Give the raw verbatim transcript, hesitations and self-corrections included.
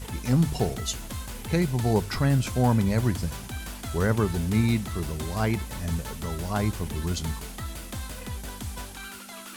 the impulse capable of transforming everything, wherever the need for the light and the life of the risen Christ.